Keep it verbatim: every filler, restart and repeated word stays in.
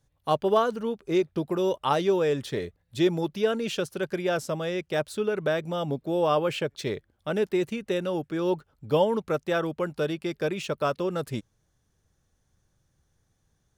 અપવાદરૂપ એક ટુકડો આઈઓએલ છે, જે મોતિયાની શસ્ત્રક્રિયા સમયે કેપ્સ્યુલર બેગમાં મૂકવો આવશ્યક છે અને તેથી તેનો ઉપયોગ ગૌણ પ્રત્યારોપણ તરીકે કરી શકાતો નથી.